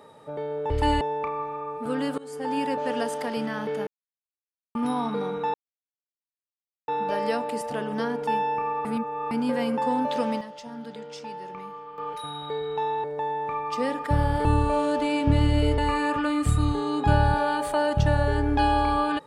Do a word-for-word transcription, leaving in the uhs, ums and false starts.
Volevo salire per la scalinata. Un uomo, dagli occhi stralunati, mi veniva incontro minacciando di uccidermi. Cercavo di metterlo in fuga facendo